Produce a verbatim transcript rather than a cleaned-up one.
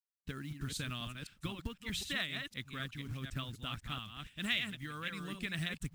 thirty percent off. Go book your stay at graduate hotels dot com. And hey, if you're already looking ahead to